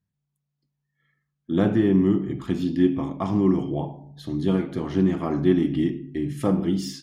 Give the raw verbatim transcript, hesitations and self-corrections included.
L'A D M E est présidé par Arnaud Leroy, son directeur général délégué est Fabrice